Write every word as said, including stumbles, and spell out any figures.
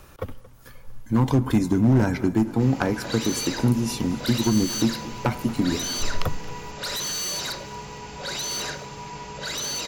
Une entreprise de moulage de béton a exploité ces conditions hygrométriques particulières.